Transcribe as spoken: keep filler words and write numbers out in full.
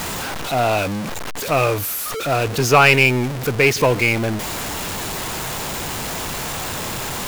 um, of uh, designing the baseball game and